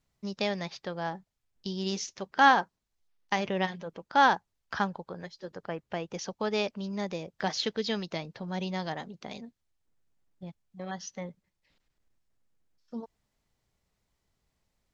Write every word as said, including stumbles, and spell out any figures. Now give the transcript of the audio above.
似たような人がイギリスとかアイルランドとか韓国の人とかいっぱいいて、そこでみんなで合宿所みたいに泊まりながらみたいな。やってましたね。そう